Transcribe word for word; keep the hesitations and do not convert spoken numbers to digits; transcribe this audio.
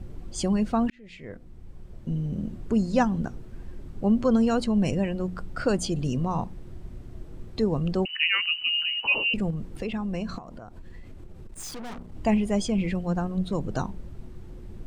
行为方式是嗯不一样的。我们不能要求每个人都客气礼貌，对我们都一种非常美好的期望，但是在现实生活当中做不到。